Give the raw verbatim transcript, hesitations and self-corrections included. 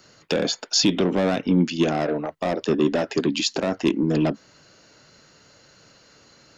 test si dovrà inviare una parte dei dati registrati nella